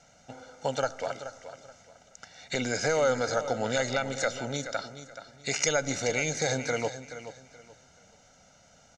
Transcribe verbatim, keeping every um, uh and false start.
contractual. El deseo de nuestra comunidad islámica sunita es que las diferencias entre los